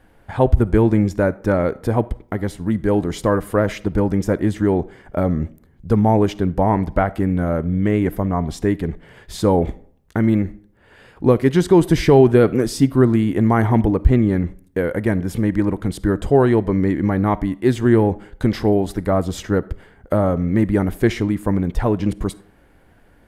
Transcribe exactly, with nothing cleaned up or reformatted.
help the buildings that, uh, to help, I guess, rebuild or start afresh the buildings that Israel um, demolished and bombed back in uh, May, if I'm not mistaken. So, I mean, look, it just goes to show that secretly, in my humble opinion, uh, again, this may be a little conspiratorial, but maybe it might not be. Israel controls the Gaza Strip, um, maybe unofficially from an intelligence perspective.